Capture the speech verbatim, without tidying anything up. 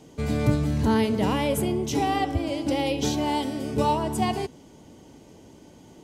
Kind eyes in trepidation, whatever